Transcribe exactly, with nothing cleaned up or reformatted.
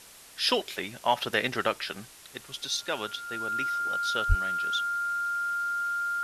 Shortly after their introduction, it was discovered they were lethal at certain ranges.